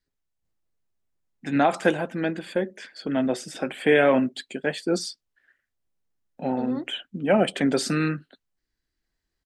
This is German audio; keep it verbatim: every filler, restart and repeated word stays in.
den Nachteil hat im Endeffekt, sondern dass es halt fair und gerecht ist. Mhm. Und ja, ich denke, das sind